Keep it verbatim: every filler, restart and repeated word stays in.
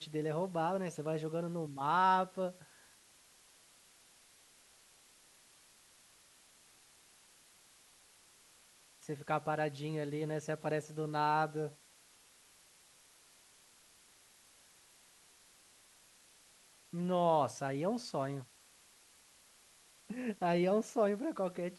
dele é roubado, né? Você vai jogando no mapa. Você ficar paradinho ali, né? Você aparece do nada. Nossa, aí é um sonho. Aí é um sonho pra qualquer